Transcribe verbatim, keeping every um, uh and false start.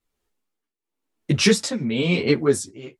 it just, to me, it was, it,